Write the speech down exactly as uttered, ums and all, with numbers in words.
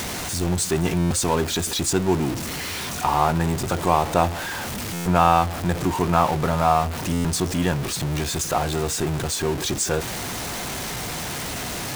sezónu stejně inkasovali přes třicet bodů. A není to taková ta na neprůchodná obrana týden co týden. Prostě může se stát, že zase inkasujou třicet.